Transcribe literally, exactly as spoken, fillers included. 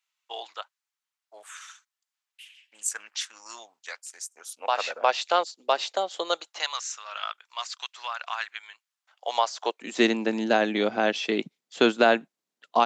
Solda. Of. İnsanın çığlığı olacak ses diyorsun. O Baş, kadar baştan baştan sona bir teması var abi. Maskotu var albümün. O maskot üzerinden ilerliyor her şey. Sözler